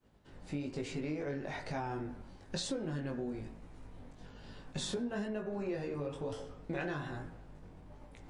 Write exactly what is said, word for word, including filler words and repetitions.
في تشريع الأحكام. السنة النبوية. السنة النبوية أيها الأخوة معناها